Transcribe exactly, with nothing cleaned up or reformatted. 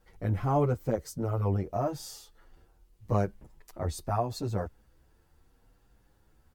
and how it affects not only us, but our spouses, our